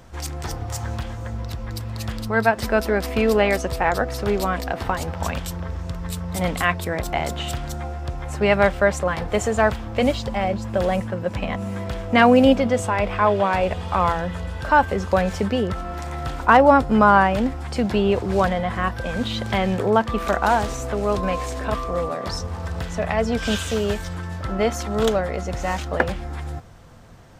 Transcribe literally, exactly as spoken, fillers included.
We're about to go through a few layers of fabric, so we want a fine point and an accurate edge. So we have our first line. This is our finished edge, the length of the pant. Now we need to decide how wide our cuff is going to be. I want mine to be one and a half inch, and lucky for us, the world makes cuff rulers. So as you can see, this ruler is exactly